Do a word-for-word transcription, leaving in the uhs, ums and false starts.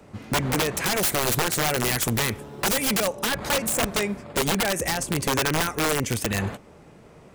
the, the title screen is worth a lot in the actual game. Well, there you go. I played something that you guys asked me to that I'm not really interested in.